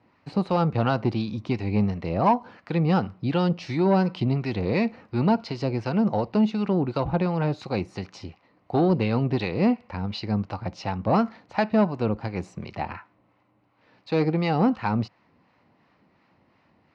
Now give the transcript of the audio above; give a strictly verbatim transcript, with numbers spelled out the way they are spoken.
소소한 변화들이 있게 되겠는데요. 그러면 이런 주요한 기능들을 음악 제작에서는 어떤 식으로 우리가 활용을 할 수가 있을지 그 내용들을 다음 시간부터 같이 한번 살펴보도록 하겠습니다. 저희 그러면 다음 시간